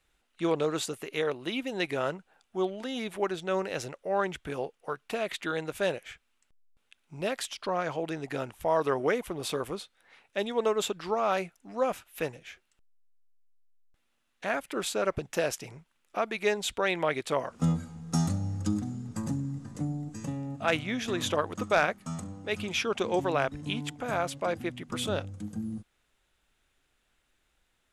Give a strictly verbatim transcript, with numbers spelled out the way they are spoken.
You will notice that the air leaving the gun will leave what is known as an orange peel or texture in the finish. Next, try holding the gun farther away from the surface, and you will notice a dry, rough finish. After setup and testing, I begin spraying my guitar. I usually start with the back, making sure to overlap each pass by fifty percent.